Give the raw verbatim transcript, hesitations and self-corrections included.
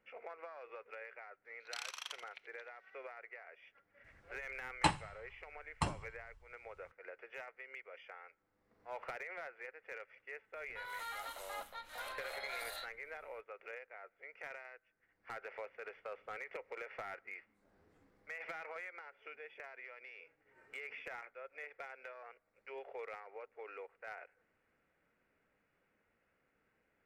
شمال و آزادراه قزوین رد مسیر رفت و برگشت. ضمناً محورهای شمالی فاقد هر گونه مداخلت جوی می باشند. آخرین وضعیت ترافیکی سایر محورها: ترافیک نیمه سنگین در آزادراه قزوین کرج، حد فاصله ساسانی تا پل فردیس. محورهای مسعود شریانی: یک شهداد نهبندان، دو خرم‌آباد پل لختر.